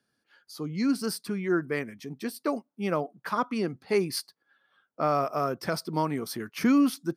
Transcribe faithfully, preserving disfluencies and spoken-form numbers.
So use this to your advantage and just don't, you know, copy and paste uh, uh, testimonials here. Choose the